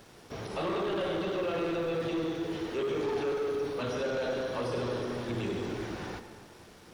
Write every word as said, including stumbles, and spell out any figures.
അതുകൊണ്ട് തന്നെ യുദ്ധത്തൊഴിലാളികളെ പറ്റി ഏറ്റവും കൂടുതൽ മനസ്സിലാക്കാൻ അവസരം കിട്ടിയത്.